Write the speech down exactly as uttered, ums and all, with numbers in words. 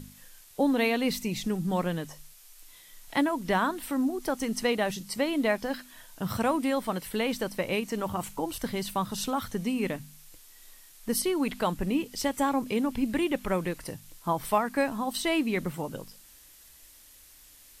Onrealistisch noemt Morren het. En ook Daan vermoedt dat in tweeduizend tweeëndertig een groot deel van het vlees dat we eten nog afkomstig is van geslachte dieren. De Seaweed Company zet daarom in op hybride producten, half varken, half zeewier bijvoorbeeld.